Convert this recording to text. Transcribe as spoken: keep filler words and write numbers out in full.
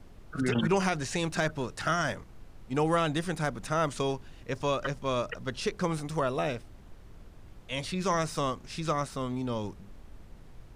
we don't have the same type of time. You know, we're on a different type of time. So if a if a if a chick comes into our life and she's on some she's on some, you know,